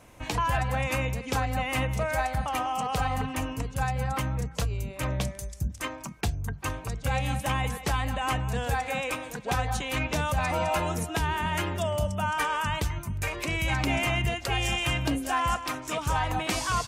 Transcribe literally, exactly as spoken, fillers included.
Where you never come. You dry up your tears. Days I stand at the gate, watching the postman go by. He didn't even stop to hand me a